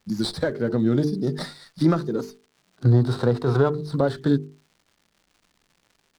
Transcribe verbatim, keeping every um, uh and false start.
diese Stärke der Community. Nee. Wie macht ihr das? Nee, das ist recht. Also wir haben zum Beispiel